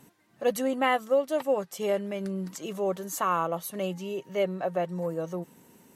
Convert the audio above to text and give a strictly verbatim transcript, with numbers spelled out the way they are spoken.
Rydw i'n meddwl dy fod ti yn mynd i fod yn sâl os wnei di ddim yfed mwy o ddŵr.